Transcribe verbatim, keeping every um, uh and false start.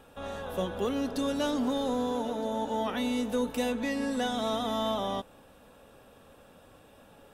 فقلت له أعيذك بالله